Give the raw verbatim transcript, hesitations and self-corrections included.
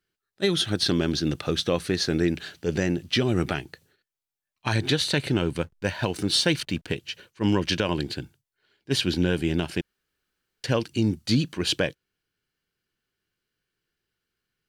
They also had some members in the post office and in the then Gyrobank. I had just taken over the health and safety pitch from Roger Darlington. This was nervy enough, held in deep respect.